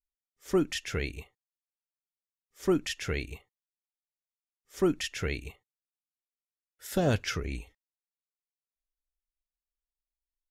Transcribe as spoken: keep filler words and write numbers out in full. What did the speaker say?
fruit tree, fruit tree, fruit tree, fir tree,